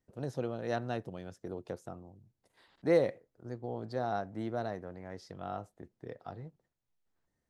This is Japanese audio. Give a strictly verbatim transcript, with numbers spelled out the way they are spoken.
ね、それはやらないと思いますけど、お客さんの。で、でこうじゃあ D 払いでお願いしますって言って、あれ